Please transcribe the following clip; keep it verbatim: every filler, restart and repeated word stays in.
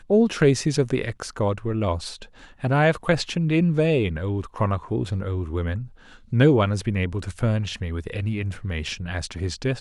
All traces of the ex-god were lost, and I have questioned in vain old chronicles and old women. No one has been able to furnish me with any information as to his death